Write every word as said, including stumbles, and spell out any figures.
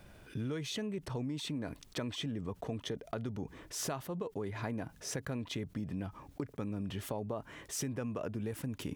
ꯂꯣꯏꯁꯪꯒꯤ ꯊꯧꯃꯤꯁꯤꯡꯅ ꯆꯪꯁꯤꯜꯂꯤꯕ ꯈꯣꯡꯆꯠ ꯑꯗꯨꯕꯨ ꯁꯥꯐꯕ ꯑꯣꯏ ꯍꯥꯏꯅ ꯁꯛꯈꯪ ꯆꯦ ꯄꯤꯗꯨꯅ ꯎꯠꯄ ꯉꯝꯗ꯭ꯔꯤ ꯐꯥꯎꯕ ꯁꯤꯟꯗꯝꯕ ꯑꯗꯨ ꯂꯦꯞꯍꯟꯈꯤ꯫